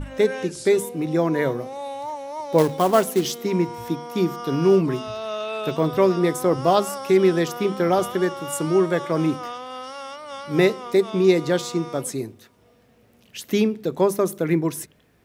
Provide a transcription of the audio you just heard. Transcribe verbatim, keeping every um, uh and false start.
tetë pikë pesë milion euro. Por pavarësisht shtimit fiktiv të numrit të kontrollit mjekësor bazë, kemi dhe shtim të rasteve të sëmurëve kronik me tetë mijë e gjashtëqind pacientë. Shtim të kostos të rimbursimit.